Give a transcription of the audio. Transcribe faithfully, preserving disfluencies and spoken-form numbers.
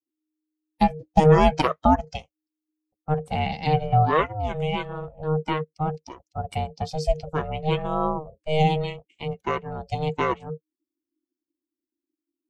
el tema de transporte. Porque el lugar mi amiga no, no transporta. Porque entonces si tu familia no viene en carro, no tiene carro,